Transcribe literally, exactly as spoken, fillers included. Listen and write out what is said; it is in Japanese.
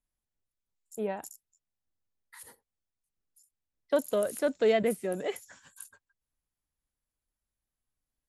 いやちょっとちょっと嫌ですよね。